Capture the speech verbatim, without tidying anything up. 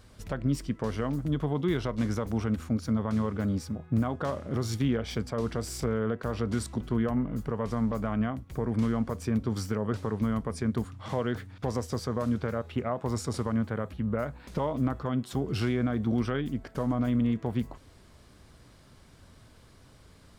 Tak niski poziom nie powoduje żadnych zaburzeń w funkcjonowaniu organizmu. Nauka rozwija się, cały czas lekarze dyskutują, prowadzą badania, porównują pacjentów zdrowych, porównują pacjentów chorych po zastosowaniu terapii A, po zastosowaniu terapii B. Kto na końcu żyje najdłużej i kto ma najmniej powikłań.